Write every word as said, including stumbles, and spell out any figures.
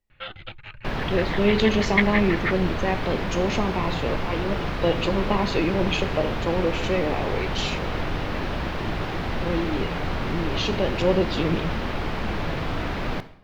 对，所以就是相当于，如果你在本州上大学的话，因为本州的大学用的是本州的税来维持，所以你是本州的居民。